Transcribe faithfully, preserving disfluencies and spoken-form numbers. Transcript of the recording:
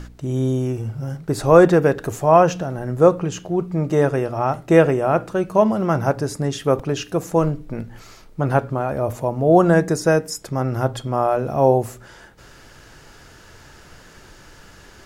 Die, bis heute wird geforscht an einem wirklich guten Geriatrikum und man hat es nicht wirklich gefunden. Man hat mal auf Hormone gesetzt, man hat mal auf